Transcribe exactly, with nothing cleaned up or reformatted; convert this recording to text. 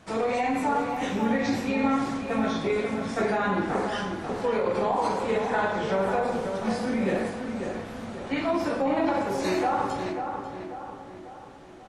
Dorojenca, drugič izjema, da imaš del vsakdanjika. To je otrok, ki je hkrati žrtev in storilec. Tekom strokovnega posveta